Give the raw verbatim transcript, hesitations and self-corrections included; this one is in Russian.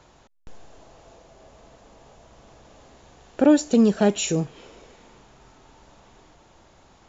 Просто не хочу.